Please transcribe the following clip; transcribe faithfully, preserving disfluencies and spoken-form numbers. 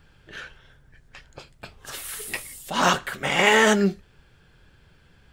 Fuck, man.